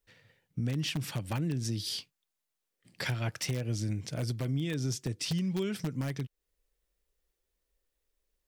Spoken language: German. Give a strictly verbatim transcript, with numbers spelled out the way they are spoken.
Menschen verwandeln sich Charaktere sind. Also bei mir ist es der Teen Wolf mit Michael